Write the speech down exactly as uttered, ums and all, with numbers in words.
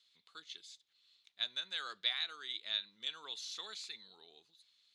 purchased. And then there are battery and mineral sourcing rules